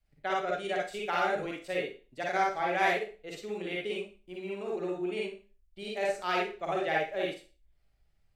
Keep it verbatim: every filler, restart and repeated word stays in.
एकटा प्रतिरक्षी कारक होइत छै जकरा thyroid stimulating immunoglobulin T S I कहल जाइत अछि।